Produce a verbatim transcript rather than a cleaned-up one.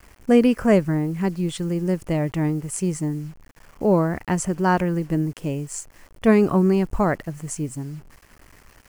Lady Clavering had usually lived there during the season, or, as had latterly been the case, during only a part of the season.